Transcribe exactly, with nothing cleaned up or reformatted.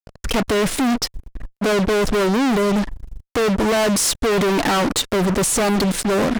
kept their feet, though both were wounded, their blood spurting out over the sanded floor.